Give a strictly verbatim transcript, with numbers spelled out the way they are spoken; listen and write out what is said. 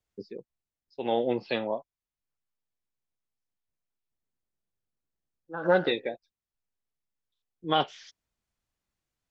ですよ。その温泉は。な、なんていうか、まあ、